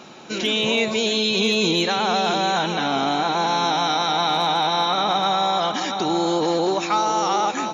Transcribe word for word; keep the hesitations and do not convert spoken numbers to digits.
कि वीराना